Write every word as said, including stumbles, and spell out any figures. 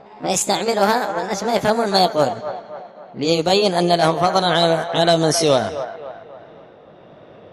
ما يستعملها والناس ما يفهمون ما يقول، ليبين أن له فضلا على من سواه.